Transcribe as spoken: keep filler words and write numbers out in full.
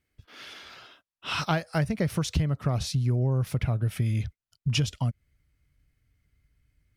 I, I think I first came across your photography just on